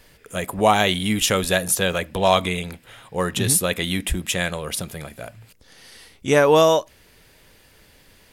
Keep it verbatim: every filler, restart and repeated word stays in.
like why you chose that instead of like blogging or just mm-hmm. like a YouTube channel or something like that. Yeah, well,